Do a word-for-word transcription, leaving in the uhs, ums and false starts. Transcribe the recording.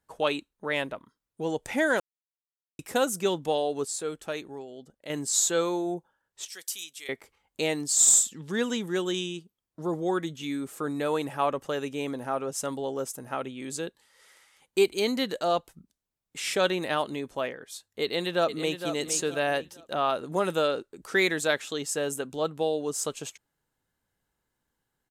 quite random. Well, apparently, because Guild Ball was so tight-ruled and so strategic and really, really rewarded you for knowing how to play the game and how to assemble a list and how to use it, it ended up shutting out new players. It ended up it making ended up it making so that uh, one of the creators actually says that Blood Bowl was such a